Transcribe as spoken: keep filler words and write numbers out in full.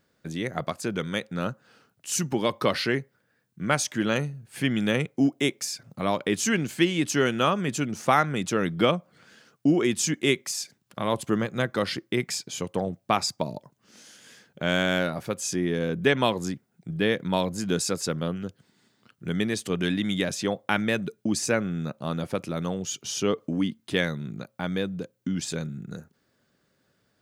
À partir de maintenant, tu pourras cocher masculin, féminin ou X. Alors, es-tu une fille, es-tu un homme, es-tu une femme, es-tu un gars ou es-tu X? Alors, tu peux maintenant cocher X sur ton passeport. Euh, en fait, c'est euh, dès mardi, dès mardi de cette semaine, le ministre de l'Immigration, Ahmed Hussein, en a fait l'annonce ce week-end. Ahmed Hussein.